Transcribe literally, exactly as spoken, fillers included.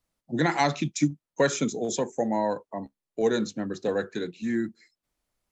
I'm going to ask you two questions also from our um, audience members directed at you.